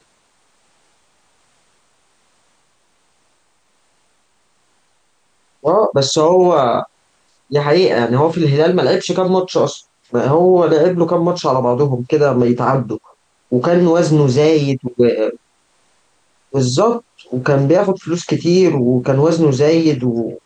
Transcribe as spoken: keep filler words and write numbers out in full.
اه بس هو دي حقيقة، يعني هو في الهلال ما لعبش كام ماتش أصلا، ما هو لعب له كام ماتش على بعضهم كده ما يتعدوا، وكان وزنه زايد و- بالظبط، وكان بياخد فلوس كتير وكان وزنه زايد